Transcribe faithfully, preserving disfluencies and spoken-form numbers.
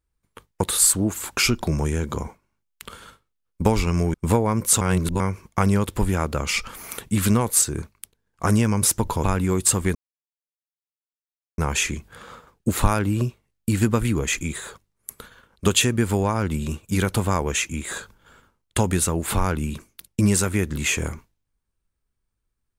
od słów krzyku mojego. Boże mój, wołam co hańba, a nie odpowiadasz, i w nocy, a nie mam spokoju. Ufali ojcowie nasi, ufali i wybawiłeś ich. Do Ciebie wołali i ratowałeś ich. Tobie zaufali i nie zawiedli się.